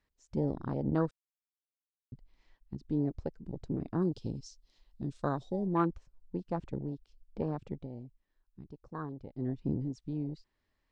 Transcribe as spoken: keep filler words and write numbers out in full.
Still, I had no as being applicable to my own case, and for a whole month, week after week, day after day, I declined to entertain his views.